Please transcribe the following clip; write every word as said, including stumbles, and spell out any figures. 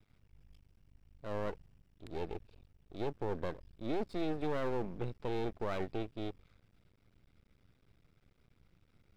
और ये देखिए ये पाउडर, ये चीज़ जो है वो बेहतरीन क्वालिटी की